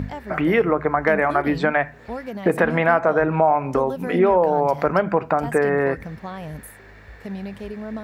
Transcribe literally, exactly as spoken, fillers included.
Pirlo, che magari ha una visione determinata del mondo. Io, per me è importante